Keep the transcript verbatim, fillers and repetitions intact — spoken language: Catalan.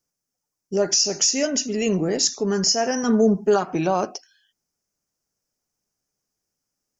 Les seccions bilingües començaren amb un pla pilot